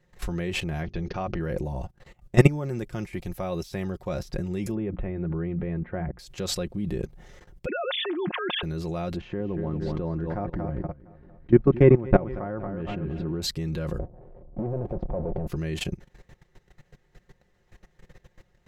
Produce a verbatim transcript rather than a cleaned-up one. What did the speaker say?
Information Act and copyright law. Anyone in the country can file the same request and legally obtain the marine band tracks, just like we did. But not a single person is allowed to share the ones still under copyright. Duplicating without prior permission is a risky endeavor, even if it's public information.